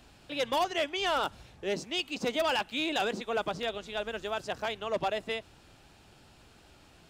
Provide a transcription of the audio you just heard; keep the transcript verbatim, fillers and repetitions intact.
Alguien, ¡madre mía! Sneaky se lleva la kill. A ver si con la pasiva consigue al menos llevarse a High. No lo parece.